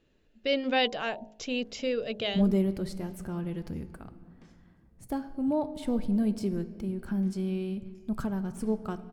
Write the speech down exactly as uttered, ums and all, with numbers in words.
been read atティーツー again. モデルとして扱われるというか、スタッフも商品の一部っていう感じのカラーがすごかっ